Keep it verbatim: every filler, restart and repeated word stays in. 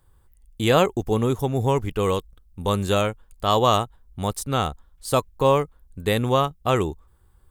ইয়াৰ উপনৈসমূহৰ ভিতৰত বঞ্জাৰ, তাৱা, মচনা, শক্কৰ, দেনৱা আৰু